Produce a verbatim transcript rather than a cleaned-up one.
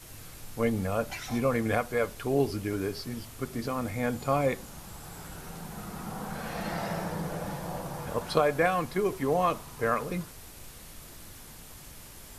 wing nuts. You don't even have to have tools to do this. You just put these on hand tight. Upside down too if you want, apparently.